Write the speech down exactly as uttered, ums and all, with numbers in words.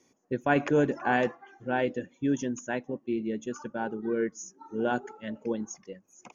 If I could, I'd write a huge encyclopedia just about the words luck and coincidence.